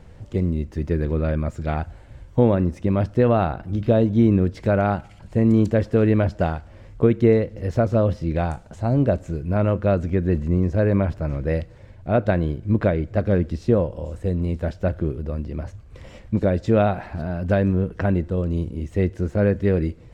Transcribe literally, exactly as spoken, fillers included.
件についてでございますが、本案につきましては、議会議員のうちから選任いたしておりました小池笹生氏がさんがつなのか付で辞任されましたので、新たに向井孝之氏を選任いたしたく存じます。向井氏は財務管理等に精通されており、